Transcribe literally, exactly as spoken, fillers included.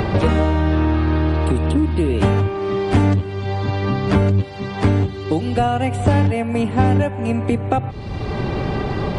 cucude unggal reksa demi harap ngimpi pap